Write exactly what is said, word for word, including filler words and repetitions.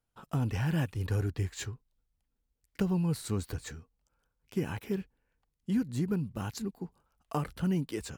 अँध्यारा दिनहरू देख्छु तब म सोच्दछु कि आखिर यो जीवन बाँच्नुको अर्थ नै के छ?